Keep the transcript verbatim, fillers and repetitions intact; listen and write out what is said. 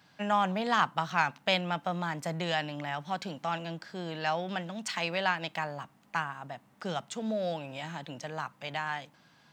นอนไม่หลับอะค่ะเป็นมาประมาณจะเดือนหนึ่งแล้วพอถึงตอนกลางคืนแล้วมันต้องใช้เวลาในการหลับตาแบบเกือบชั่วโมงอย่างเงี้ยค่ะถึงจะหลับไปได้